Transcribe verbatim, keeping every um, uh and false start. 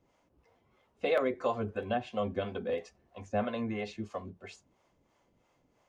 Feary covered the national gun debate, examining the issue from the perspective